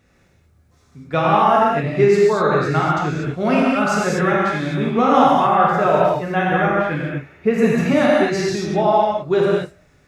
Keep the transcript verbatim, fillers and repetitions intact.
God and His Word is not to point us in a direction and we run off on ourselves in that direction. His intent is to walk with